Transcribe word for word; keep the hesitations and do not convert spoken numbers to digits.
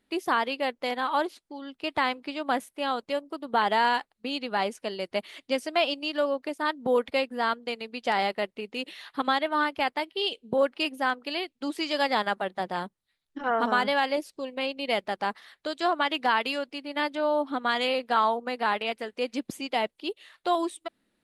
इतनी सारी करते हैं ना, और स्कूल के टाइम की जो मस्तियां होती है उनको दोबारा भी रिवाइज कर लेते हैं। जैसे मैं इन्हीं लोगों के साथ बोर्ड का एग्जाम देने भी जाया करती थी। हमारे वहाँ क्या था कि बोर्ड के एग्जाम के लिए दूसरी जगह जाना पड़ता था, हाँ हाँ। हमारे वाले स्कूल में ही नहीं रहता था। तो जो हमारी गाड़ी होती थी ना, जो हमारे गांव में गाड़ियां चलती है जिप्सी टाइप की, तो उसमें